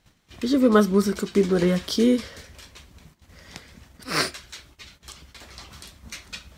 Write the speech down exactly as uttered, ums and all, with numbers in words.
Deixa eu ver umas blusas que eu pendurei aqui.